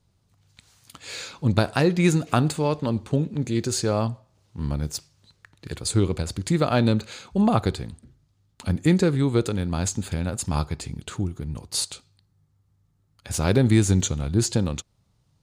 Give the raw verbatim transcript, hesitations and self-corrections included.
Und bei all diesen Antworten und Punkten geht es ja, wenn man jetzt die etwas höhere Perspektive einnimmt, um Marketing. Ein Interview wird in den meisten Fällen als Marketing-Tool genutzt. Es sei denn, wir sind Journalistinnen und